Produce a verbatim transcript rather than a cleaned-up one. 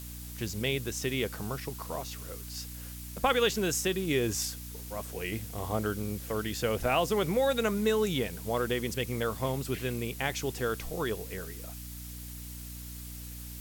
which has made the city a commercial crossroads. The population of the city is roughly one hundred thirty so thousand, with more than a million Waterdhavians making their homes within the actual territorial area.